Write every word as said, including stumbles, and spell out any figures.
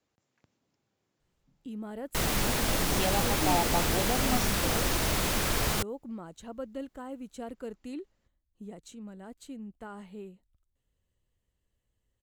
इमारत सांभाळताना लोक माझ्याबद्दल काय विचार करतील याची मला चिंता आहे.